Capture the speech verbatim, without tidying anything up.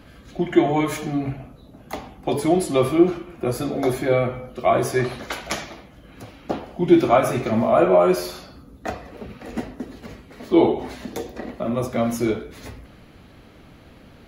gut gehäuften Portionslöffel. Das sind ungefähr dreißig, gute dreißig Gramm Eiweiß. So, dann das Ganze